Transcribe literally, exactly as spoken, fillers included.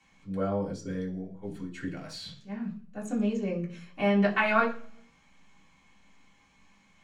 well as they will hopefully treat us. Yeah, that's amazing. And I